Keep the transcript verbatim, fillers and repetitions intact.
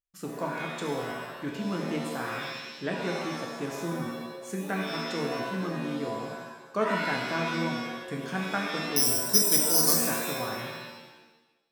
สุกองทัพโจรอยู่ที่เมืองเตียงสาและเตียวปีกับเตียวซุ่นซึ่งตั้งทัพโจรอยู่ที่เมืองยีโหยก็ทำการก้าวล่วงถึงขั้นตั้งตนเองขึ้นเป็นโอรสจากสวรรค์